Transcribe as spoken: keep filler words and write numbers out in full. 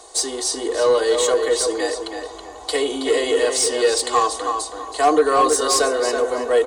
C C L A showcasing at K E A F C S conference. Calendar Girls this Saturday, November eighth.